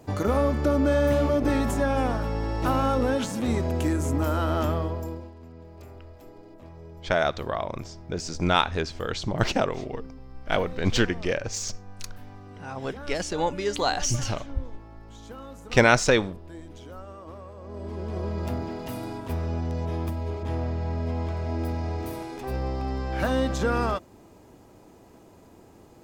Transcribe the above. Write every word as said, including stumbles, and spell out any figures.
Кров то не водиться, але ж звідки знав. Shout out to Rollins. This is not his first Mark Out award. I would venture to guess. I would guess it won't be his last. No. Can I say... Hey, John.